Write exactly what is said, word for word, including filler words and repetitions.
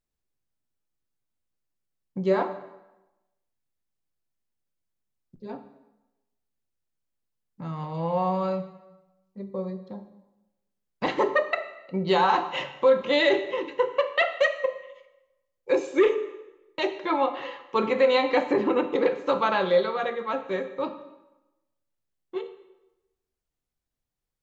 ¿Ya? ¿Ya? Ay, sí, pues, ¿viste? ¿Ya? ¿Por qué? Sí, es como, ¿por qué tenían que hacer un universo paralelo para que pase esto?